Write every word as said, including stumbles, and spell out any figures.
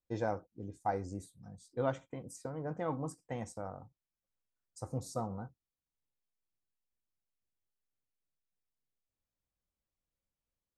já ele faz isso, mas eu acho que tem, se eu não me engano, tem algumas que tem essa, essa função, né?